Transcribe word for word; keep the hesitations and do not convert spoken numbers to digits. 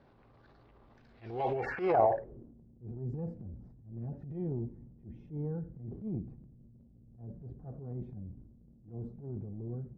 And what we'll feel is resistance, and that's due to shear and heat as this preparation goes through the lure